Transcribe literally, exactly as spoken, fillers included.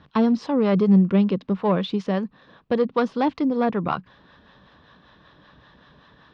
"I am sorry I didn't bring it before," she said, "but it was left in the letter box."